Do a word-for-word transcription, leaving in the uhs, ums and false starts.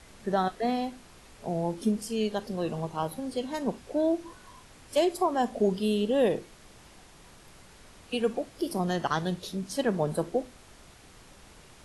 그 다음에 어, 김치 같은 거 이런 거 다 손질해 놓고 제일 처음에 고기를 고기를 볶기 전에 나는 김치를 먼저 볶